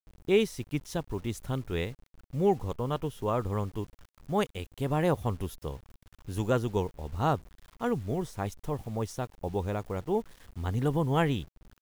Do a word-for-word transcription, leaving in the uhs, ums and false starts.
এই চিকিৎসা প্ৰতিষ্ঠানটোৱে মোৰ ঘটনাটো চোৱাৰ ধৰণটোত মই একেবাৰে অসন্তুষ্ট। যোগাযোগৰ অভাৱ আৰু মোৰ স্বাস্থ্যৰ সমস্যাক অৱহেলা কৰাটো মানি ল'ব নোৱাৰি।